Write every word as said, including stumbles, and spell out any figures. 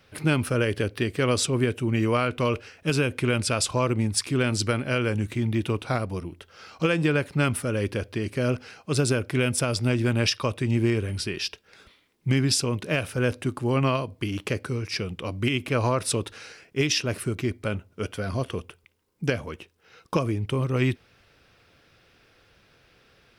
Nem felejtették el a Szovjetunió által ezerkilencszázharminckilencben ellenük indított háborút. A lengyelek nem felejtették el az ezerkilencszáznegyvenes katynyi vérengzést. Mi viszont elfeledtük volna a békekölcsönt, a békeharcot, és legfőképpen ötvenhatot? Dehogy. Kavintonra itt